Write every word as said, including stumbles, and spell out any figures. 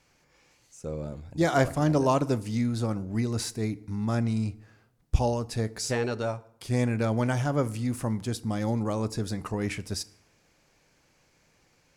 So um, yeah, I find a lot of the views on real estate, money, politics, Canada, Canada. When I have a view from just my own relatives in Croatia to